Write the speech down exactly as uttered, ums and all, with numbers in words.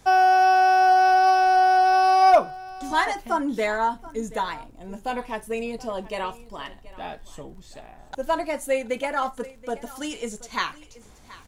Planet Thundera is dying, and the Thundercats, they need to like get off the planet. That's so sad. The Thundercats, they, they get off, but, but the fleet is attacked.